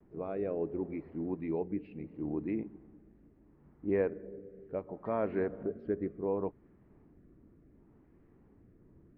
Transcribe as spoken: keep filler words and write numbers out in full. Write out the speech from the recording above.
dvaja od drugih ljudi, običnih ljudi, jer, kako kaže sveti prorok,